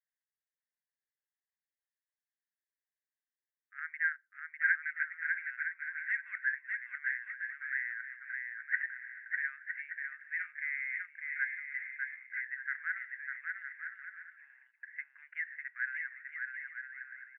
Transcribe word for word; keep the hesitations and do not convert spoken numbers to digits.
Ah, mira, ah, mira, me parece, me parece, no importa, no importa, no importa, no me, no me, pero sí, pero tuvieron que, tuvieron que, desarmaron, desarmaron, desarmaron, o con quién se separó, digamos, separó, digamos.